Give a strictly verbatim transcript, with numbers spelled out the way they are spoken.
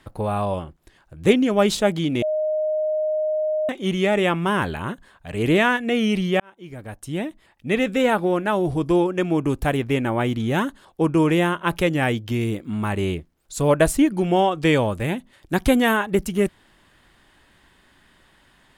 kwao. Thĩinĩ wa icagi-inĩ iria rĩa Mala, rĩrĩa nĩ iria igagatie, nĩ rĩthĩagwo na ũhũthũ nĩ mũndũ ũtarĩ thĩna wa iria, ũndũ ũrĩa Akenya aingĩ marĩ. Soda ci ngumo thĩ yothe, na Kenya ndĩtigĩte